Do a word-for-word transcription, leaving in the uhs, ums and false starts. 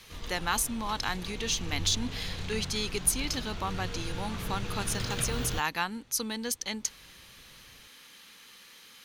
Der Massenmord an jüdischen Menschen durch die gezieltere Bombardierung von Konzentrationslagern, zumindest in